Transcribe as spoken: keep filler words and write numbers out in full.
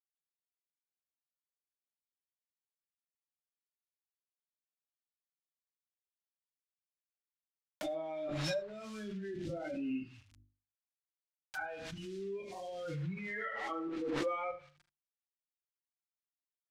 Uh, hello everybody. As you are here on the block,